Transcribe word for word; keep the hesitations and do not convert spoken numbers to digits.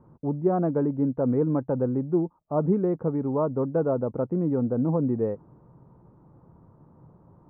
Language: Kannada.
ಉದ್ಯಾನಗಳಿಗಿಂತ ಮೇಲ್ಮಟ್ಟದಲ್ಲಿದ್ದು ಅಭಿಲೇಖವಿರುವ ದೊಡ್ಡದಾದ ಪ್ರತಿಮೆಯೊಂದನ್ನು ಹೊಂದಿದೆ.